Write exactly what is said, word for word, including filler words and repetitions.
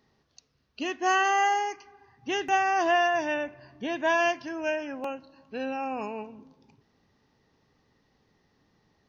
Get back, get back, get back to where you once belong.